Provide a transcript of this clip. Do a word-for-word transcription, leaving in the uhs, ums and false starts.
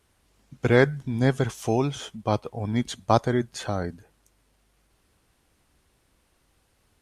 Bread never falls but on its buttered side.